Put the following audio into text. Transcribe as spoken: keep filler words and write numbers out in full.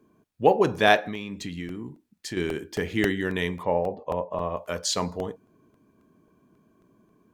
What would that mean to you to to hear your name called uh, uh, at some point?